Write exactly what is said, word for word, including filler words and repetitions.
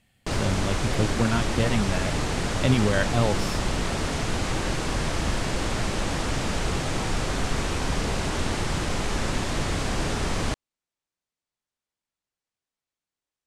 And, like, because we're not getting that anywhere else.